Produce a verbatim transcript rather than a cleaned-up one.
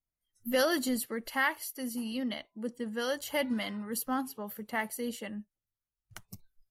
Villages were taxed as a unit, with the village headman responsible for taxation.